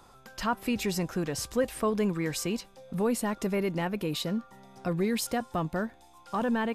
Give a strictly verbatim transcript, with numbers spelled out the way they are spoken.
Top features include a split folding rear seat, voice-activated navigation, a rear step bumper, automatic